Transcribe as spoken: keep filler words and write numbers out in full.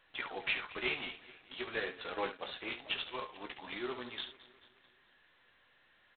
этих общих прений является роль посредничества в урегулировании